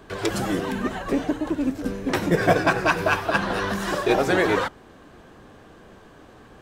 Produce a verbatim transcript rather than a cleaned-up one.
어떻게? 선생님.